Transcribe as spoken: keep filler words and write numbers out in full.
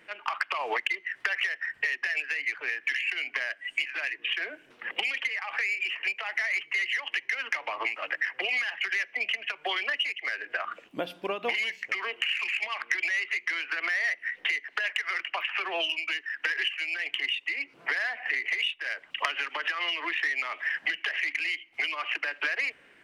Aktava ki bəlkə e, dənizə yıxı, düşsün və izlər içsin. Bunu ki, axı istintaqa ehtiyac yoxdur, göz qabağındadır. Bunun məsuliyyətini kimsə boynuna çəkməlidir axı. Məhz burada bunu durub susmaq, nəysə gözləməyə ki, bəlkə örtbasdır olundu və üstündən keçdi və e, heç də Azərbaycanın Rusiya ilə müttəfiqlik münasibətləri